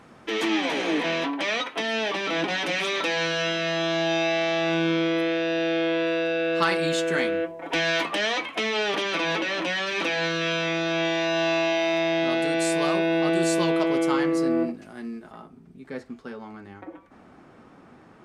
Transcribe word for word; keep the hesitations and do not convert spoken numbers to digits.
High E string. I'll do it slow. I'll do it slow a couple of times, and, and um, you guys can play along on there.